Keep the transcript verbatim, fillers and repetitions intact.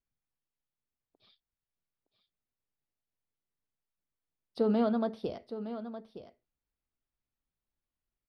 就没有那么铁，就没有那么铁。